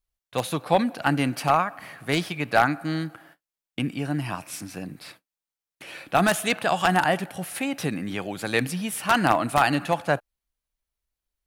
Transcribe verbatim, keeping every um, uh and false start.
Doch so kommt an den Tag, welche Gedanken in ihren Herzen sind. Damals lebte auch eine alte Prophetin in Jerusalem. Sie hieß Hannah und war eine Tochter